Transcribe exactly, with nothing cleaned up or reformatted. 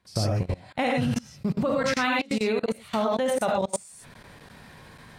cycle. And what we're trying to do is help this couple